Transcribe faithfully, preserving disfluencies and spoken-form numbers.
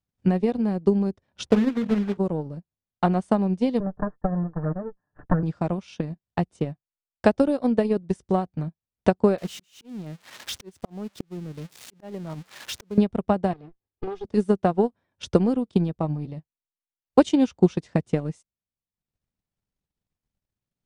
Наверное, думает, что мы любим его роллы, а на самом деле мы просто ему говорим, что они хорошие, а те, которые он дает бесплатно, такое ощущение, что из помойки вынули и дали нам, чтобы не пропадали, может, из-за того, что мы руки не помыли. Очень уж кушать хотелось.